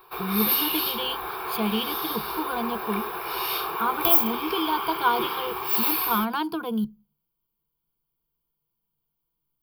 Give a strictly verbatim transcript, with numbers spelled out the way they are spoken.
ഓടുന്നതിനിടയിൽ ശരീരത്തിൽ ഉപ്പ് കുറഞ്ഞപ്പോൾ അവിടെ മുൻപില്ലാത്ത കാര്യങ്ങൾ ഞാൻ കാണാൻ തുടങ്ങി.